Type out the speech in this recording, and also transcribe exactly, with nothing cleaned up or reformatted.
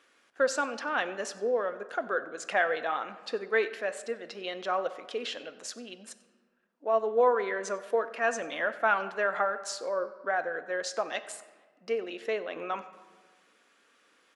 For some time this war of the cupboard was carried on, to the great festivity and jollification of the Swedes, while the warriors of Fort Casimir found their hearts, or rather their stomachs, daily failing them.